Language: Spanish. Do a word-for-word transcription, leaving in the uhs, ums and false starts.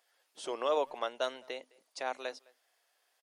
Su nuevo comandante, Charles